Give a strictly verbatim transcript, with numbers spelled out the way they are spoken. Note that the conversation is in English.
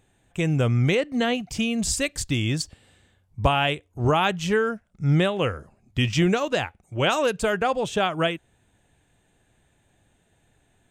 in the mid nineteen sixties by Roger Miller. Did you know that? Well, it's our double shot right